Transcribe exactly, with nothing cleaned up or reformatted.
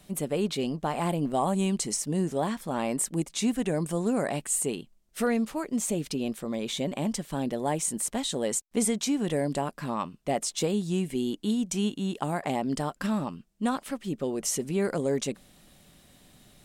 of aging by adding volume to smooth laugh lines with Juvederm Volure X C. For important safety information and to find a licensed specialist, visit Juvederm dot com. That's J U V E D E R M dot com. Not for people with severe allergic